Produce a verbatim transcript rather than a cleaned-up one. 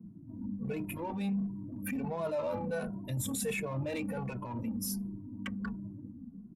Rick Rubin firmó a la banda en su sello American Recordings.